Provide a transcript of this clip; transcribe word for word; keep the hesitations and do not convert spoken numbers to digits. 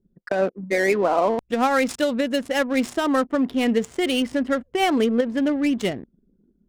uh, very well. Jahari still visits every summer from Kansas City since her family lives in the region.